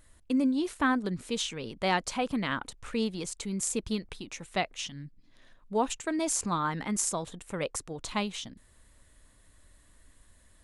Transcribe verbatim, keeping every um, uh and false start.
In the Newfoundland fishery, they are taken out previous to incipient putrefaction, washed from their slime and salted for exportation.